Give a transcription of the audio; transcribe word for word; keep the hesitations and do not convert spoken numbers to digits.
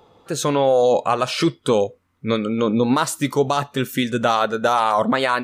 Sono all'asciutto, non, non, non mastico Battlefield da, da, da ormai anni,